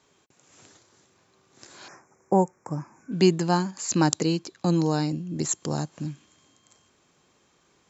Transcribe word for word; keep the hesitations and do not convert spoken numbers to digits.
окко би два смотреть онлайн бесплатно